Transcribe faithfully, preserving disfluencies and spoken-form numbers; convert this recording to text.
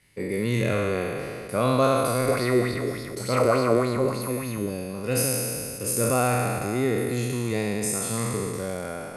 جميل أوي. كمان بقى مدرسة، بس ده بقى يعني عشان